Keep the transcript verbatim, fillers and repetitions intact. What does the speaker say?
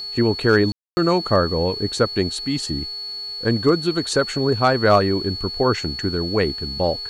She will carry little or no cargo excepting specie, and goods of exceptionally high value in proportion to their weight and bulk.